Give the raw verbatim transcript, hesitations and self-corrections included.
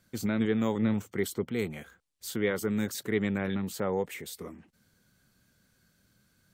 признан виновным в преступлениях, связанных с криминальным сообществом.